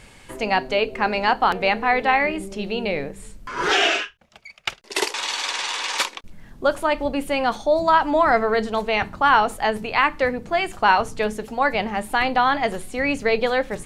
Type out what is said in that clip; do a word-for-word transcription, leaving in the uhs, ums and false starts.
Update coming up on Vampire Diaries T V News. Looks like we'll be seeing a whole lot more of original Vamp Klaus, as the actor who plays Klaus, Joseph Morgan, has signed on as a series regular for